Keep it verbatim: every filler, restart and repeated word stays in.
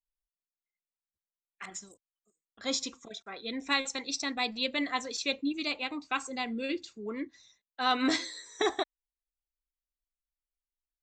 Also richtig furchtbar. Jedenfalls, wenn ich dann bei dir bin, also ich werde nie wieder irgendwas in deinen Müll tun. Ähm,